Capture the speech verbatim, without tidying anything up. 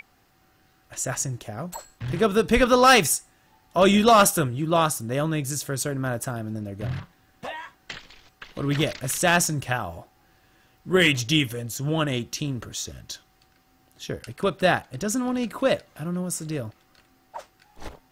Assassin cow? Pick up the pick up the lives! Oh, you lost them. You lost them. They only exist for a certain amount of time and then they're gone. What do we get? Assassin cowl. Rage defense one hundred eighteen percent. Sure, equip that. It doesn't want to equip. I don't know what's the deal.